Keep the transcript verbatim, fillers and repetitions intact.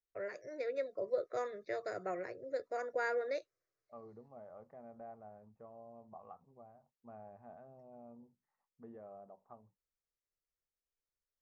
Bảo lãnh nếu như mà có vợ con cho cả bảo lãnh vợ con qua luôn đấy. Ừ đúng rồi, ở Canada là cho bảo lãnh qua mà hả, bây giờ độc thân.